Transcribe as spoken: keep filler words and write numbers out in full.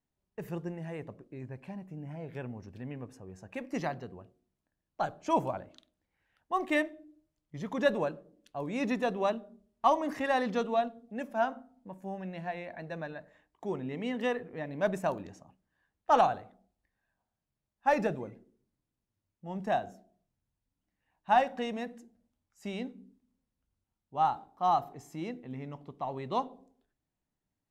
افرض النهاية. طب إذا كانت النهاية غير موجودة، اليمين ما بيساوي يسار، كيف بتيجي على الجدول؟ طيب شوفوا علي، ممكن يجيكوا جدول أو يجي جدول، أو من خلال الجدول نفهم مفهوم النهاية عندما تكون اليمين غير يعني ما بيساوي اليسار. طلعوا علي، هاي جدول ممتاز، هاي قيمة س وقاف السين اللي هي نقطة تعويضه،